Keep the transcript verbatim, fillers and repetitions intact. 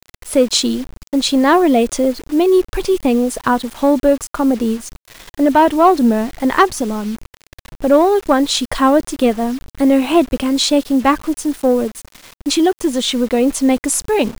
said she, and she now related many pretty things out of Holberg's comedies, and about Waldemar and Absalom. But all at once she cowered together, and her head began shaking backwards and forwards, and she looked as if she were going to make a spring.